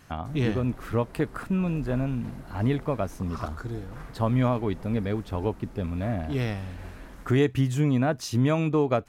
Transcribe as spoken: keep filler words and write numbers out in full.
예. 이건 그렇게 큰 문제는 아닐 것 같습니다. 아, 그래요? 점유하고 있던 게 매우 적었기 때문에 예. 그의 비중이나 지명도 같은